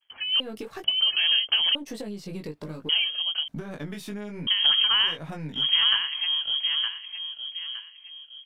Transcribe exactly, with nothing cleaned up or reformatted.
여기 확 주장이 제기됐더라고요. 네, 엠비씨는 한